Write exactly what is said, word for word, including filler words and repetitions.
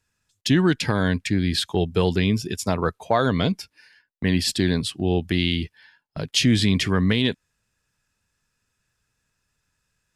do return to the school buildings. It's not a requirement. Many students will be uh, choosing to remain at